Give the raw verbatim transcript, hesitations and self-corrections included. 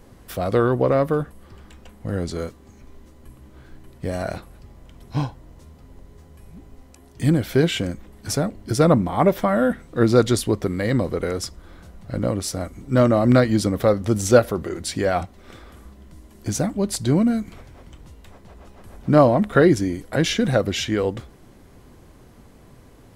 feather or whatever. Where is it? Yeah. Oh. Inefficient. Is that is that a modifier? Or is that just what the name of it is? I noticed that. No, no, I'm not using a feather. The Zephyr boots, yeah. Is that what's doing it? No, I'm crazy. I should have a shield.